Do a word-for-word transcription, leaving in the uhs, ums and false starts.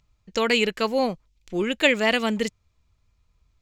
தோட இருக்கவும் புழுக்கள் வேற வந்துருச்சு.